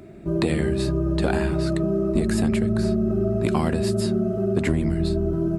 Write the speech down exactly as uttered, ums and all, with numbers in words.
dares to ask the eccentrics, the artists, the dreamers,